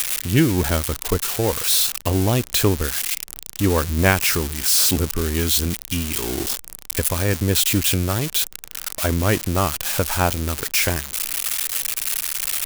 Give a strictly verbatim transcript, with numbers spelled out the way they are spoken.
You have a quick horse, a light tilter. You are naturally slippery as an eel. If I had missed you tonight, I might not have had another chance.